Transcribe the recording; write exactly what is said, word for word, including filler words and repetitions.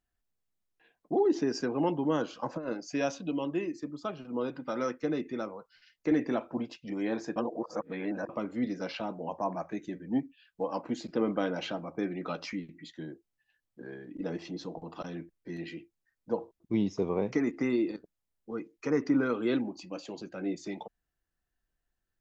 Oui, oui, c'est c'est vraiment dommage. Enfin, c'est assez demandé. C'est pour ça que je demandais tout à l'heure quelle a été la, quelle a été la politique du Real. C'est pas le mais il n'a pas vu les achats. Bon, à part Mbappé qui est venu. Bon, en plus, c'était même pas un achat. Mbappé est venu gratuit puisque euh, il avait fini son contrat avec le P S G. Donc, Oui, c'est vrai. quelle était, oui, quelle a été leur réelle motivation cette année? C'est